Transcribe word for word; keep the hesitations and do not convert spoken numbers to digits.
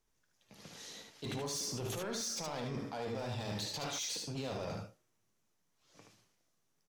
It was the first time either had touched the other.